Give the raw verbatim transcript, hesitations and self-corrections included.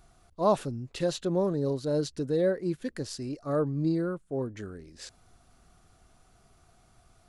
Often, testimonials as to their efficacy are mere forgeries.